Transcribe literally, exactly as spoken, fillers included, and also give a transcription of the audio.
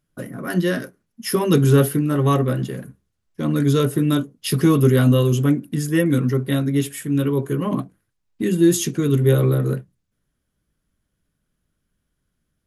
Ya bence şu anda güzel filmler var bence yani. Şu anda güzel filmler çıkıyordur yani daha doğrusu. Ben izleyemiyorum. Çok genelde geçmiş filmlere bakıyorum ama yüzde yüz çıkıyordur bir yerlerde.